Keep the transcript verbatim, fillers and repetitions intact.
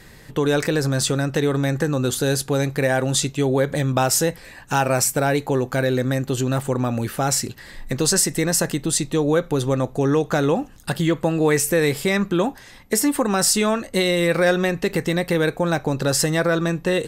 tutorial que les mencioné anteriormente, en donde ustedes pueden crear un sitio web en base a arrastrar y colocar elementos de una forma muy fácil. Entonces, si tienes aquí tu sitio web, pues bueno, colócalo. Aquí yo pongo este de ejemplo. Esta información eh, realmente que tiene que ver con la contraseña, realmente